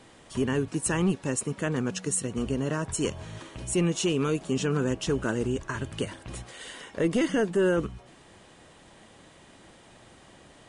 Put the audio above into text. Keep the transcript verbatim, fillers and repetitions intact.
Kina je uticajniji pesnika nemačke srednje generacije. Sinoć je imao i književno veče u galeriji Art Gert. Gerhard,